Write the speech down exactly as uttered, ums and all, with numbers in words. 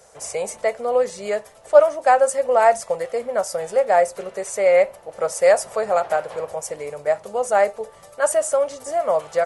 Ciência e Tecnologia foram julgadas regulares com determinações legais pelo T C E. O processo foi relatado pelo conselheiro Humberto Bosaipo na sessão de dezenove de